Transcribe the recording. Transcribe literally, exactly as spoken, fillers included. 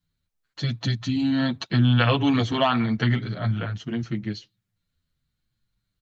ت- ت- ت- العضو المسؤول عن إنتاج ال- الأنسولين في الجسم.